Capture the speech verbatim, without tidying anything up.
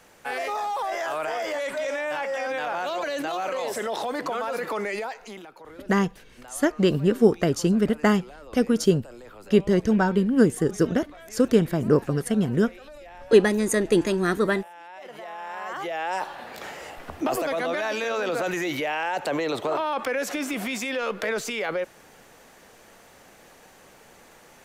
Ahora, ¿quién era? ¿Quién era? Navarro. Se enojó mi comadre con ella y la corrió. Đài xác định nghĩa vụ tài chính về đất đai theo quy trình, kịp thời thông báo đến người sử dụng đất số tiền phải nộp vào ngân sách nhà nước. Ủy ban Nhân dân tỉnh Thanh Hóa vừa ban. Hasta cuando vea el Leo de los Andes dice ya, también los cuadros. No, pero es que es difícil, pero sí, a ver.